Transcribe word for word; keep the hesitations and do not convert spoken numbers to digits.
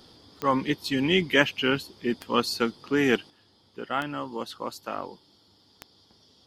From its unique gestures, it was clear the rhino was hostile.